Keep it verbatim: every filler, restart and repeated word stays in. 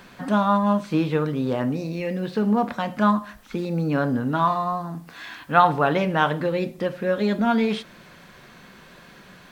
Si jolie amie, nous sommes au printemps, si mignonnement. J'en vois les marguerites fleurir dans les champs.